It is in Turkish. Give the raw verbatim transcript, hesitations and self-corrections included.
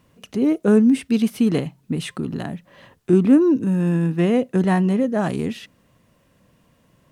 ölmüş birisiyle meşguller. Ölüm ve ölenlere dair